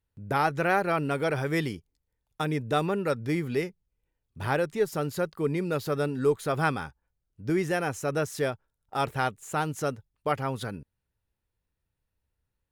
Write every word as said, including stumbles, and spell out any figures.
दादरा र नगर हवेली अनि दमन र दीवले भारतीय संसदको निम्न सदन लोकसभामा दुईजना सदस्य अर्थात् सांसद पठाउँछन्।